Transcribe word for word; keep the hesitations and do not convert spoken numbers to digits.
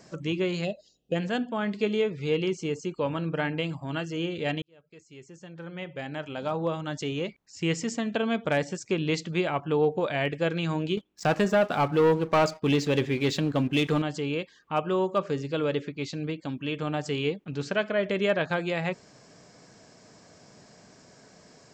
दी गई है। Pension point के लिए वीएलई सीएससी कॉमन ब्रांडिंग होना चाहिए, यानी कि आपके सीएससी सेंटर में बैनर लगा हुआ होना चाहिए। सीएससी सेंटर में प्राइसेस की लिस्ट भी आप लोगों को ऐड करनी होंगी। साथ ही साथ आप लोगों के पास पुलिस वेरिफिकेशन कंप्लीट होना चाहिए, आप लोगों का फिजिकल वेरिफिकेशन भी कंप्लीट होना चाहिए। दूसरा क्राइटेरिया रखा गया है